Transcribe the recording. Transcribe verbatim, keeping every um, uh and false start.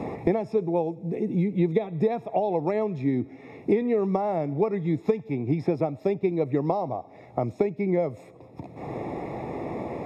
And I said, well, you, you've got death all around you. In your mind, what are you thinking? He says, I'm thinking of your mama. I'm thinking of